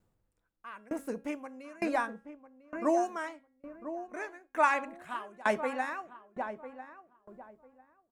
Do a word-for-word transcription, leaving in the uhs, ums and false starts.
อ่านหนังสือพิมพ์วันนี้หรือยังรู้ไหมรู้เรื่องนั้นกลายเป็นข่าวใหญ่ไปแล้วใหญ่ไปแล้วใหญ่ไปแล้ว